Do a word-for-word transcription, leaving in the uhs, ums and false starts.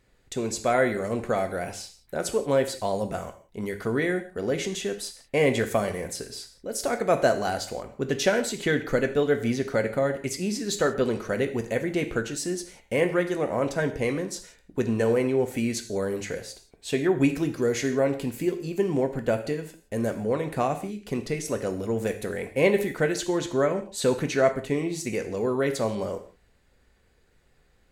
to inspire your own progress. That's what life's all about, in your career, relationships, and your finances. Let's talk about that last one. With the Chime Secured Credit Builder Visa Credit Card, it's easy to start building credit with everyday purchases and regular on-time payments with no annual fees or interest. So your weekly grocery run can feel even more productive, and that morning coffee can taste like a little victory. And if your credit scores grow, so could your opportunities to get lower rates on loan.